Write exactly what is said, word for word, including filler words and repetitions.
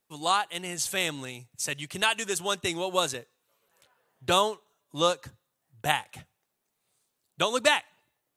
Lot and his family said, you cannot do this one thing. What was it? Don't look back. Don't look back.